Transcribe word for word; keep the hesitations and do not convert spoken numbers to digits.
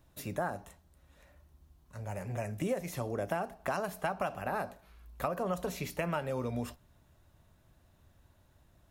universitat, amb garanties i seguretat, cal estar preparat. Cal que el nostre sistema neuromuscular